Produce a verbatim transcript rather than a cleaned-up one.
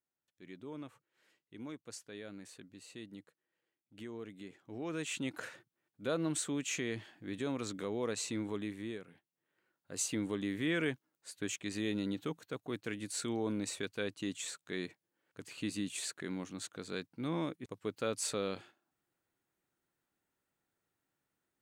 Спиридонов и мой постоянный собеседник Георгий Лодочник. В данном случае ведем разговор о символе веры. О символе веры с точки зрения не только такой традиционной святоотеческой, катехизической, можно сказать, но и попытаться